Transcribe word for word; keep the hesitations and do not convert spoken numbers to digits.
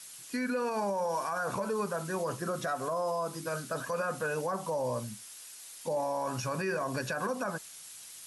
Estilo, a ver, Hollywood antiguo, estilo Charlotte y todas estas cosas, pero igual con, con sonido, aunque Charlotte también.